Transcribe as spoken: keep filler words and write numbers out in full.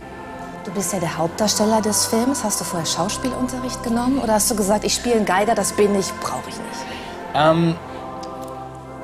Du bist ja der Hauptdarsteller des Films. Hast du vorher Schauspielunterricht genommen oder hast du gesagt, ich spiele einen Geiger, das bin ich, brauche ich nicht? Ähm,